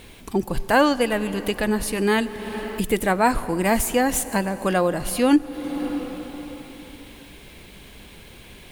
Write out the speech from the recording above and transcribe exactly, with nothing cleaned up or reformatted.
A un costado de la Biblioteca Nacional, este trabajo, gracias a la colaboración